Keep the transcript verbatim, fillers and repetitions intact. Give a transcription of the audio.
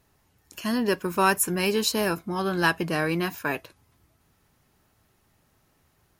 Canada provides a major share of modern lapidary nephrite.